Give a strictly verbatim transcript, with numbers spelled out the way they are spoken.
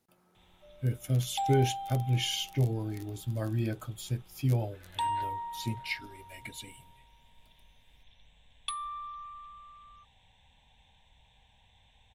Her first first published story was Maria Concepcion in the Century magazine.